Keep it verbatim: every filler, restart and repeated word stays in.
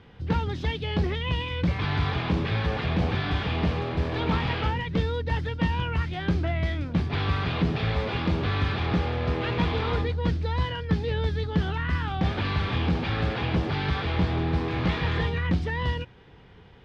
Call the shaking hand. The what the mother do, decibel rockin' band. And the music was good and the music was loud. And the singer turned.